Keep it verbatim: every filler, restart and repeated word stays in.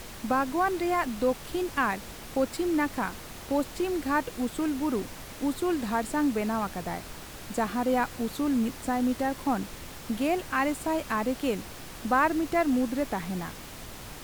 ᱵᱟᱜᱽᱣᱟᱱ ᱨᱮᱭᱟᱜ ᱫᱚᱠᱷᱤᱱ ᱟᱨ ᱯᱚᱪᱷᱤᱢ ᱱᱟᱠᱷᱟ ᱯᱚᱪᱷᱤᱢ ᱜᱷᱟᱴ ᱩᱥᱩᱞ ᱵᱩᱨᱩ ᱩᱥᱩᱞ ᱫᱷᱟᱲᱥᱟᱝ ᱵᱮᱱᱟᱣ ᱟᱠᱟᱫᱟᱭ, ᱡᱟᱦᱟᱸ ᱨᱮᱭᱟᱜ ᱩᱥᱩᱞ ᱢᱤᱛᱥᱟᱭ ᱢᱤᱴᱟᱨ ᱠᱷᱚᱱ ᱜᱮᱞ ᱟᱨᱮᱥᱟᱭ ᱟᱨᱮᱜᱮᱞ ᱵᱟᱨ ᱢᱤᱴᱟᱨ ᱢᱩᱫᱽᱨᱮ ᱛᱟᱦᱮᱱᱟ ᱾